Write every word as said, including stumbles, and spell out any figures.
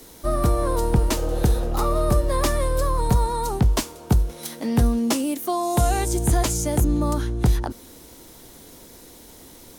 all night long. No need for words, your touch says more.